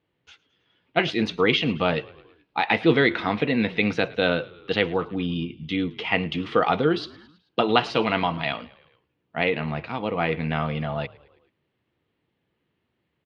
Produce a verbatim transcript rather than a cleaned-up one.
not just inspiration, but I, I feel very confident in the things that the, the type of work we do can do for others, but less so when I'm on my own, right? And I'm like, oh, what do I even know? You know, like,